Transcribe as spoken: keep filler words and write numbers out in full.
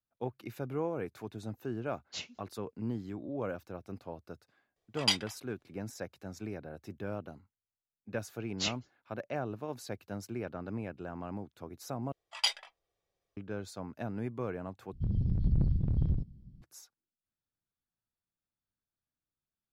Och i februari tjugohundrafyra, alltså nio år efter attentatet, dömdes slutligen sektens ledare till döden. Dessförinnan hade elva av sektens ledande medlemmar mottagit samma bilder som ännu i början av två